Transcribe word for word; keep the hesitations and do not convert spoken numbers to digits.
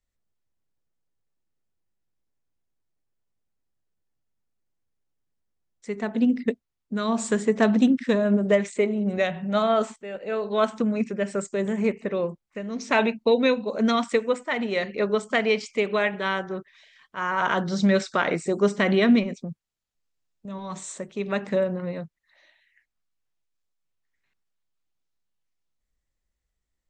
Você tá brincando. Nossa, você tá brincando, deve ser linda. Nossa, eu, eu gosto muito dessas coisas retrô. Você não sabe como eu. go- Nossa, eu gostaria. Eu gostaria de ter guardado a, a dos meus pais. Eu gostaria mesmo. Nossa, que bacana, meu.